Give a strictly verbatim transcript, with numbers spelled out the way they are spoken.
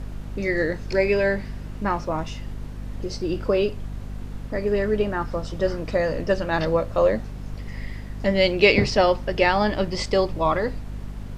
your regular mouthwash. Just the Equate regular everyday mouthwash. It doesn't care. It doesn't matter what color. And then get yourself a gallon of distilled water.